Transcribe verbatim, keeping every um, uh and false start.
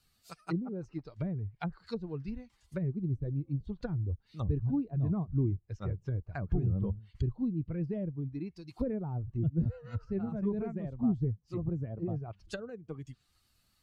E lui aveva scritto bene, ah, cosa vuol dire? Bene, quindi mi stai insultando. No, per cui no, no lui è scherzata, eh, punto. No. Per cui mi preservo il diritto di querelarti. Se non ah, arriveranno scuse, se lo preserva. Esatto. Cioè non è detto che ti